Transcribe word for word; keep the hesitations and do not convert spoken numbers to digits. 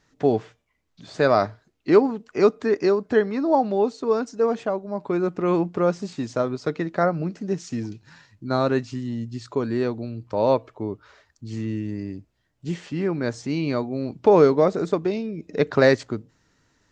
Pô, sei lá. Eu, eu, te- eu termino o almoço antes de eu achar alguma coisa pra eu, pra eu assistir, sabe? Eu sou aquele cara muito indeciso na hora de, de escolher algum tópico de, de filme, assim, algum. Pô, eu gosto, eu sou bem eclético.